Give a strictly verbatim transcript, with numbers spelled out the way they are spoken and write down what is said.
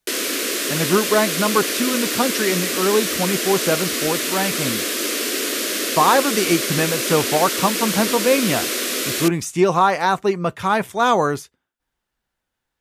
And the group ranked number two in the country in the early twenty-four seven Sports rankings. Five of the eight commitments so far come from Pennsylvania, including Steel High athlete Mekhi Flowers,